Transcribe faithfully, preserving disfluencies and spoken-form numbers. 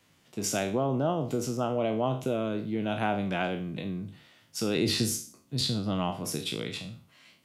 decide, well, no, this is not what I want. Uh, you're not having that. And, and so it's just, it's just an awful situation.